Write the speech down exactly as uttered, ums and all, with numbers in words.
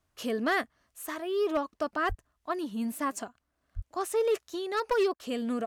खेलमा साह्रै रक्तपात अनि हिंसा छ। कसैले किन पो यो खेल्नु र?